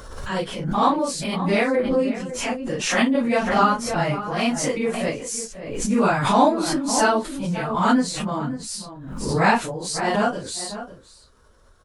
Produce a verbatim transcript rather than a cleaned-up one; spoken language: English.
I can almost invariably detect the trend of your thoughts by a glance at your face. You are Holmes himself in your honest moments, Raffles at others.